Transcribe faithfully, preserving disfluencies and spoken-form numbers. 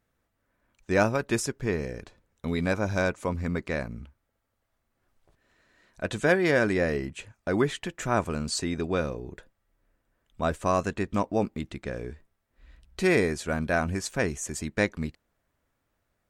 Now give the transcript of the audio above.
The other disappeared, and we never heard from him again. At a very early age, I wished to travel and see the world. My father did not want me to go. Tears ran down his face as he begged me.